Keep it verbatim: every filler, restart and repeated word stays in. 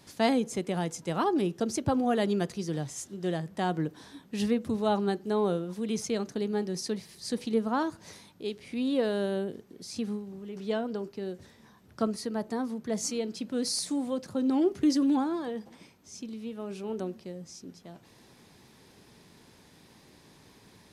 fait, et cetera, et cetera. Mais comme c'est pas moi l'animatrice de la, de la table, je vais pouvoir maintenant euh, vous laisser entre les mains de Sophie Lévrard. Et puis, euh, si vous voulez bien, donc, euh, comme ce matin, vous placez un petit peu sous votre nom, plus ou moins, euh, Sylvie Vengeon, donc euh, Cynthia.